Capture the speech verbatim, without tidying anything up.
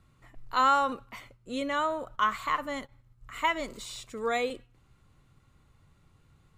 Um, you know, I haven't, I haven't straight